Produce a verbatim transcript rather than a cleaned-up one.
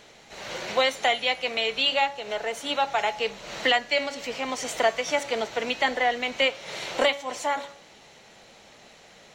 Puesta el día que me diga, que me reciba, para que planteemos y fijemos estrategias que nos permitan realmente reforzar